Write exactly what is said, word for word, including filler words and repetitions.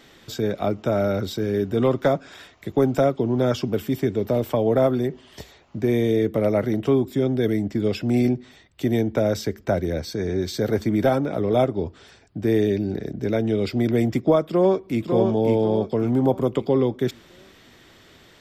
Altas de Lorca, que cuenta con una superficie total favorable de, para la reintroducción de veintidós mil quinientas hectáreas. Eh, se recibirán a lo largo del, del año dos mil veinticuatro y como y con, con el mismo protocolo que